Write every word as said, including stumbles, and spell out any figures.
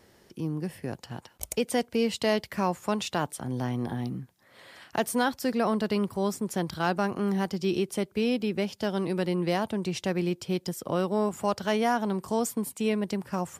ihm geführt hat. E Z B stellt Kauf von Staatsanleihen ein. Als Nachzügler unter den großen Zentralbanken hatte die E Z B, die Wächterin über den Wert und die Stabilität des Euro, vor drei Jahren im großen Stil mit dem Kauf